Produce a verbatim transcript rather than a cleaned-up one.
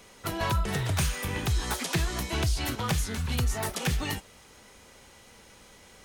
I could do the things she wants and things I did with